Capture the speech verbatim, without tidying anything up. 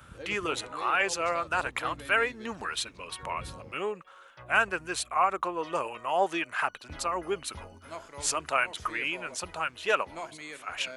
Dealers in eyes are on that account very numerous in most parts of the moon, and in this article alone all the inhabitants are whimsical, sometimes green and sometimes yellow is the fashion.